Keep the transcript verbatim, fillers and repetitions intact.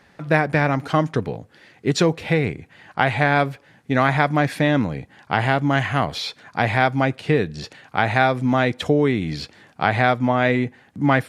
that bad. I'm comfortable. It's okay. I have, you know, I have my family. I have my house. I have my kids. I have my toys. I have my my